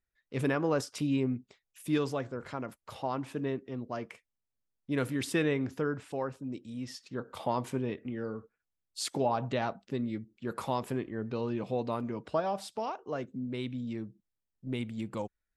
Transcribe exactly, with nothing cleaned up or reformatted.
If an M L S team feels like they're kind of confident in, like, you know, if you're sitting third, fourth in the East, you're confident in your squad depth and you you're confident in your ability to hold on to a playoff spot, like maybe you maybe you go